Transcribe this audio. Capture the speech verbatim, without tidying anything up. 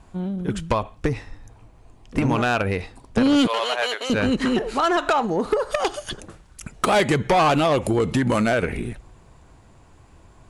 Mm. Yksi pappi. Timo mm. Närhi. Tervetuloa lähetykseen. Vanha kamu. Kaiken pahan alku on Timo Närhi.